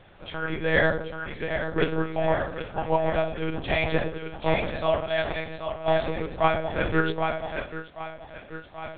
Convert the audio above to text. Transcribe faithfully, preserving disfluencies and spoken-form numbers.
Attorney there, attorney there, with reform, reform, what we gotta do to change it, do to change it, all of that, all of that, private sectors, private sectors, private sectors, private